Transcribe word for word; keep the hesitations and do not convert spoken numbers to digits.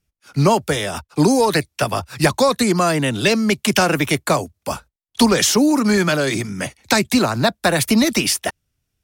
Nopea, luotettava ja kotimainen lemmikkitarvikekauppa. Tule suurmyymälöihimme tai tilaa näppärästi netistä.